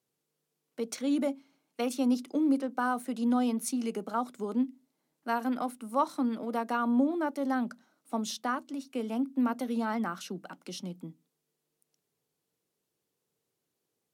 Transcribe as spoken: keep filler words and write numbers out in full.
Betriebe, welche nicht unmittelbar für die neuen Ziele gebraucht wurden, waren oft Wochen oder gar monatelang vom staatlich gelenkten Materialnachschub abgeschnitten.